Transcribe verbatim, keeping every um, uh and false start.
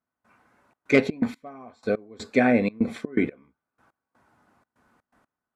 Getting faster was gaining freedom.